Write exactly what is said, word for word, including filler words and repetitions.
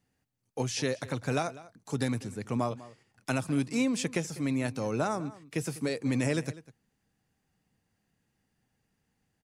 או שהכלכלה קודמת לזה. כלומר, אנחנו יודעים שכסף מניע את העולם, כסף מנהל את